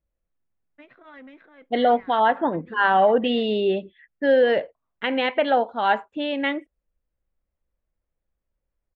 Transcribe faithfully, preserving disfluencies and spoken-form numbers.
ไม่เคยไม่เคยไปเป็นโลคอสอ่ะแล้วของเขามันดีไหมดีคืออันเนี้ยเป็นโลคอสที่นั่ง